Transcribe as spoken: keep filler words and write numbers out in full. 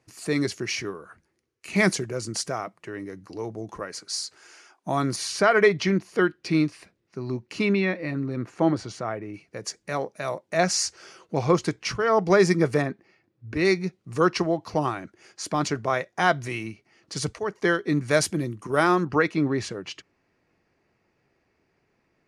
thing is for sure. Cancer doesn't stop during a global crisis. On Saturday, June thirteenth, the Leukemia and Lymphoma Society, that's L L S, will host a trailblazing event, Big Virtual Climb, sponsored by AbbVie, to support their investment in groundbreaking research